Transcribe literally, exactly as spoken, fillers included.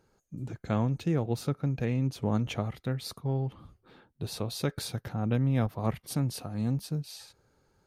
The county also contains one charter school, the Sussex Academy of Arts and Sciences.